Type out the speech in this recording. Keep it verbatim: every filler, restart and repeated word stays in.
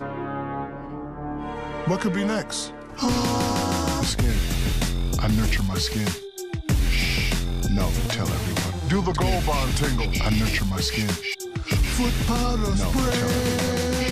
What could be next? The skin. I nurture my skin. Shh. No, tell everyone. Do the gold bond tingle. I nurture my skin. Foot powder no, spray.